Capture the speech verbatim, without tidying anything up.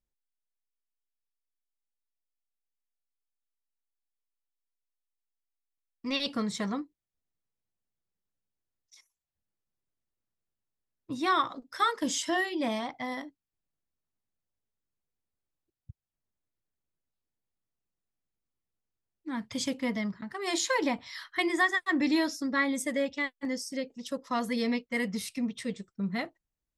Neyi konuşalım? Ya kanka şöyle e, ha, teşekkür ederim kankam. Ya şöyle hani zaten biliyorsun ben lisedeyken de sürekli çok fazla yemeklere düşkün bir çocuktum hep.